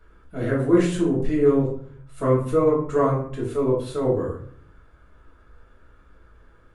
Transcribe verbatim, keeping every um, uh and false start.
I have wished to appeal from Philip drunk to Philip sober.